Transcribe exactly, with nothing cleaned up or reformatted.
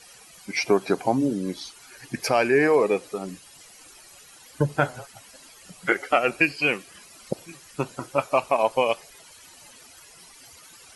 üç dört yapamıyor muyuz? İtalya'ya orası hani. Kardeşim. Ama